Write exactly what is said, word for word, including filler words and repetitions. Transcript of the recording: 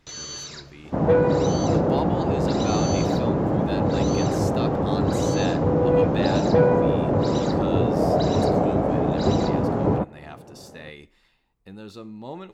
this movie. The Bubble is about a film crew that like gets stuck on set of a bad movie because it's COVID and everybody has COVID and they have to stay. And there's a moment